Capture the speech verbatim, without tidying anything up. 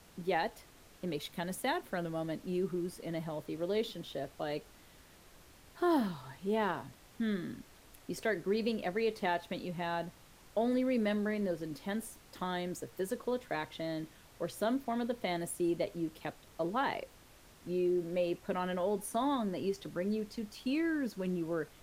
yet it makes you kind of sad for the moment, you who's in a healthy relationship. Like, oh, yeah, hmm. You start grieving every attachment you had, only remembering those intense times of physical attraction or some form of the fantasy that you kept alive. You may put on an old song that used to bring you to tears when you were